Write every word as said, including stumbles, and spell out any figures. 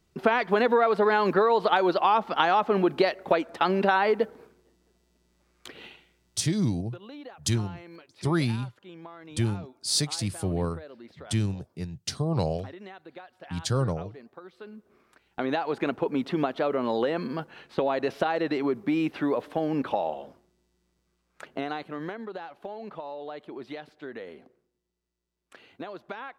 In fact, whenever I was around girls, I was often, I often would get quite tongue-tied. Two, Doom three, Doom sixty-four, Doom Internal, I didn't have the guts to Eternal. Ask her out in person. I mean, that was going to put me too much out on a limb, so I decided it would be through a phone call. And I can remember that phone call like it was yesterday. And that was back